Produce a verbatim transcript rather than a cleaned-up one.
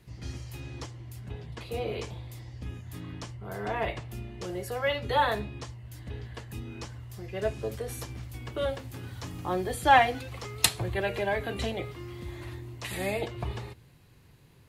Okay. All right. When it's already done, we're gonna put this spoon on the side. We're gonna get our container. All right.